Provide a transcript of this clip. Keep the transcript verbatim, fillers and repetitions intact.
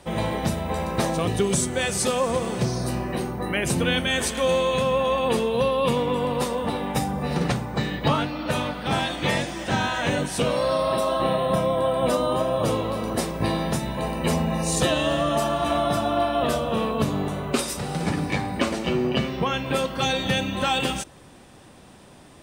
Son tus besos, me estremezco. Cuando calienta el sol, sol. Cuando calienta el sol.